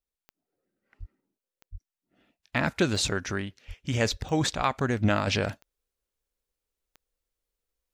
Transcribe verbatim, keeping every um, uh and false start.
After the surgery, he has post-operative nausea.